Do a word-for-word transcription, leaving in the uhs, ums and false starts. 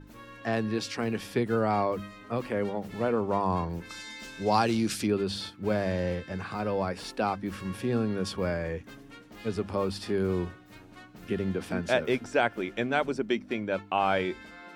and just trying to figure out, okay, well, right or wrong, why do you feel this way, and how do I stop you from feeling this way, as opposed to getting defensive. Uh, exactly. And that was a big thing that I